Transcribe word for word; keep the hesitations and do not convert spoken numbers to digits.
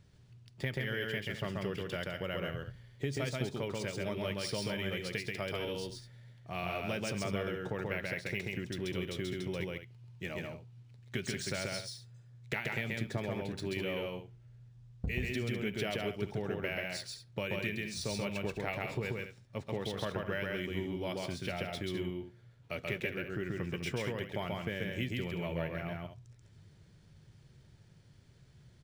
Tampa area transfer from Georgia Tech, whatever. His, His high school coach that won like so many like state titles, uh, led some other quarterbacks that came through Toledo too to like you know good success. Got him to come over to Toledo. Is doing a good job with the quarterbacks, but it didn't so much work out with, of course, Carter Bradley, who lost his job to a kid that recruited from Detroit, DeQuan Finn. He's doing well right now.